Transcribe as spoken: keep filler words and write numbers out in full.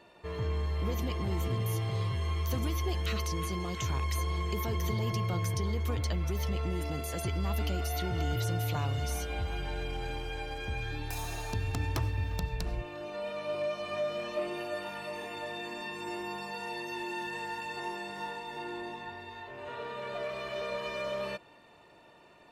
Rhythmic movements. The rhythmic patterns in my tracks evoke the ladybug's deliberate and rhythmic movements as it navigates through leaves and flowers.